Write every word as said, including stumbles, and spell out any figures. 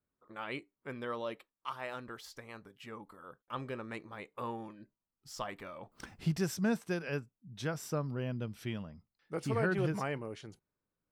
Knight, and they're like, I understand the Joker. I'm going to make my own Psycho. He dismissed it as just some random feeling. That's he what I do with his... my emotions.